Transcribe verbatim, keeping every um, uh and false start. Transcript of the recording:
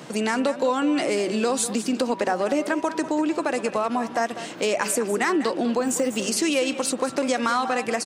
Coordinando con eh, los distintos operadores de transporte público para que podamos estar eh, asegurando un buen servicio y ahí, por supuesto, el llamado para que la